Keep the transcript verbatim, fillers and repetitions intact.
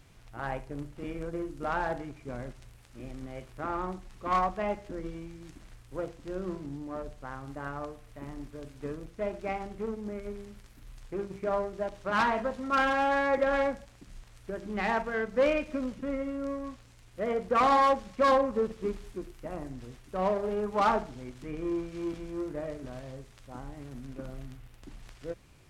I can feel his bloody shirt in the trunk of a tree, which soon was found out and produced again to me, to show that private murder should never be concealed. A dog showed a secret and the story was revealed. Alas, I am done.